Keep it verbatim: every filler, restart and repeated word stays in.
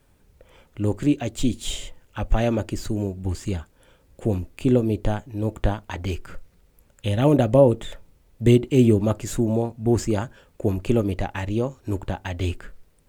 Lokri achich apaya ma Kisumu Busia kuom kilomita nukta adek. E roundabout bed e yo ma Kisumu Busia kuom kilomita ariyo nukta adek.